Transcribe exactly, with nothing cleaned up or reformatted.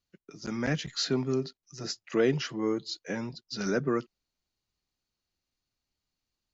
The magic symbols, the strange words and the elaborate